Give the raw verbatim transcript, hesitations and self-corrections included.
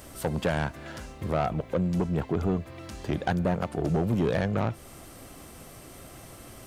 phòng trà và một album nhạc quê hương, thì anh đang ấp ủ bốn dự án đó.